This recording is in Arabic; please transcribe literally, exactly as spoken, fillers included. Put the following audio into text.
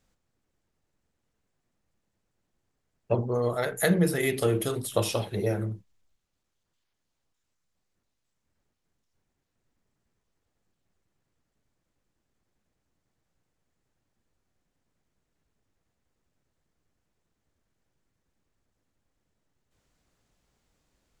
طب آه، انمي زي ايه؟ طيب تقدر ترشح لي إيه يعني؟